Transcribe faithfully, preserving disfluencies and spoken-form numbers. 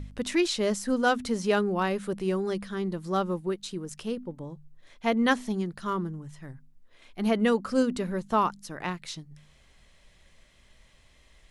Patricius, who loved his young wife with the only kind of love of which he was capable, had nothing in common with her, and had no clue to her thoughts or actions.